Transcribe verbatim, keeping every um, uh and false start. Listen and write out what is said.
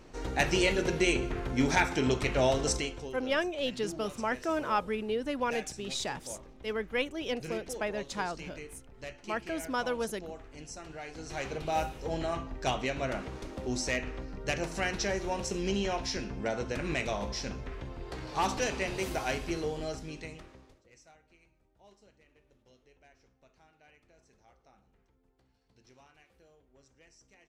At the end of the day, you have to look at all the stakeholders. From young ages, both Marco and Aubrey knew they wanted to be chefs. They were greatly influenced by their childhoods. Marco's mother was a in Sunrisers Hyderabad owner, Kavya Maran, who said that her franchise wants a mini auction rather than a mega auction. After attending the I P L owners meeting, S R K also attended the birthday bash of Pathaan director Siddharth Anand. The Jawan actor was dressed casually.